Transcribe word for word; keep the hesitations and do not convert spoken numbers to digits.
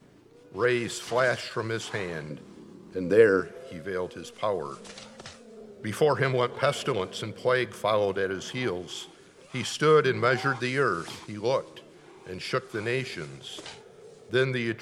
Rays flashed from his hand, and there he veiled his power. Before him went pestilence, and plague followed at his heels. He stood and measured the earth. He looked and shook the nations. Then the